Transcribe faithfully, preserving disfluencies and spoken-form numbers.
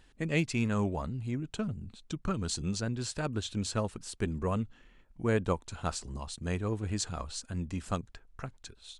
In eighteen oh one he returned to Pirmesens and established himself at Spinbronn, where Doctor Hasselnost made over his house and defunct practice.